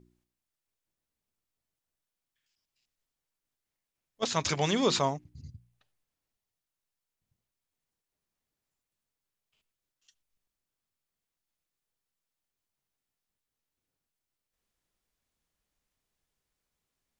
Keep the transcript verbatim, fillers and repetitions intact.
Ouais, c'est un très bon niveau, ça, hein.